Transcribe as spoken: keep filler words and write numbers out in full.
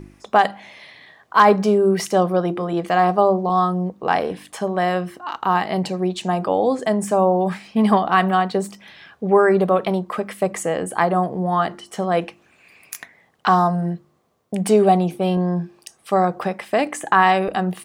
But I do still really believe that I have a long life to live uh, and to reach my goals. And so, you know, I'm not just worried about any quick fixes. I don't want to like um, do anything for a quick fix. I am